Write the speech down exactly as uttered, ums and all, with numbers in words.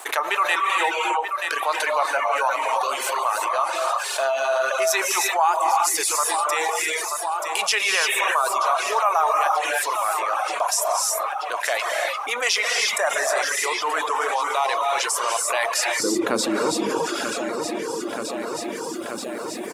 Perché almeno nel mio, per quanto riguarda il mio ambito informatica, eh, esempio qua esiste solamente ingegneria informatica o la laurea in informatica, basta, ok? Invece in Inghilterra, esempio, dove dovevo andare, poi c'è stata la Brexit, un casino, casino, casino, casino, casino.